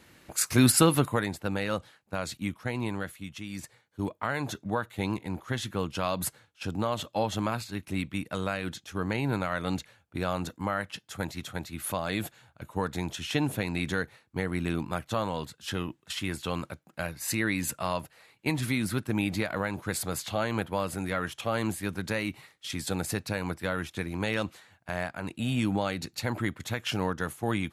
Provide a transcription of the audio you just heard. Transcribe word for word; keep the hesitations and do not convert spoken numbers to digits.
Exclusive, according to the Mail, that Ukrainian refugees who aren't working in critical jobs should not automatically be allowed to remain in Ireland beyond March twenty twenty-five, according to Sinn Féin leader Mary Lou MacDonald. So she has done a, a series of interviews with the media around Christmas time. It was in the Irish Times the other day. She's done a sit-down with the Irish Daily Mail. Uh, an E U-wide temporary protection order for